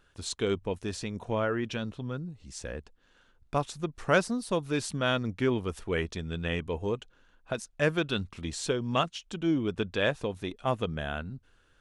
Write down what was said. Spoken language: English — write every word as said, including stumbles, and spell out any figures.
"The scope of this inquiry, gentlemen," he said, "but the presence of this man Gilverthwaite in the neighbourhood has evidently so much to do with the death of the other man,